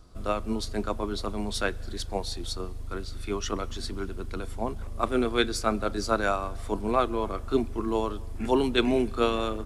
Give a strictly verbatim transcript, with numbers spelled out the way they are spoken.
dar nu suntem capabili să avem un site responsiv, să, care să fie ușor accesibil de pe telefon. Avem nevoie de standardizarea formularelor, a câmpurilor, volum de muncă